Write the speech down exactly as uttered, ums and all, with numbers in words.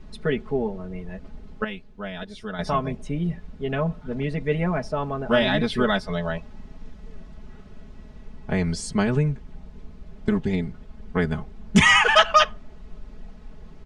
it's pretty cool. I mean, I, Ray, Ray, I just realized Tommy something. T, you know, the music video. I saw him on the. Ray, on I just realized something, Ray. I am smiling through pain right now.